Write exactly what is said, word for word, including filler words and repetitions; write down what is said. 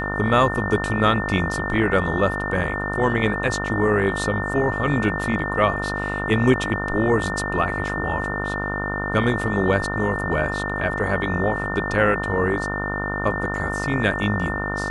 The mouth of the Tunantins appeared on the left bank, forming an estuary of some four hundred feet across, in which it pours its blackish waters. Coming from the west-northwest, after having watered the territories of the Casina Indians,